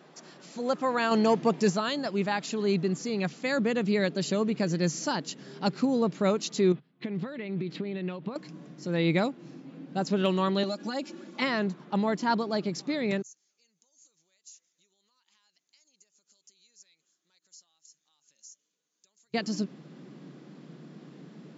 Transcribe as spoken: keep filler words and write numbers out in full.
flip around notebook design that we've actually been seeing a fair bit of here at the show because it is such a cool approach to converting between a notebook. So there you go. That's what it'll normally look like. And a more tablet-like experience, in both of which you will not have any difficulty using Microsoft Office. Don't forget to...